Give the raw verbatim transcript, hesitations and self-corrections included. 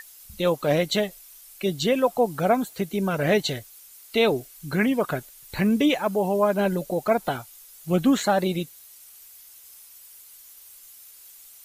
તેઓ કહે છે કે જે લોકો ગરમ સ્થિતિમાં રહે છે તેઓ ઘણી વખત ઠંડી આબોહવાના લોકો કરતાં વધુ સારી રીતે